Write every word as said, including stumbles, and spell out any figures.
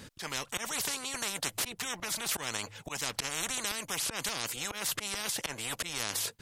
To mail everything you need to keep your business running with up to eighty-nine percent off U S P S and U P S.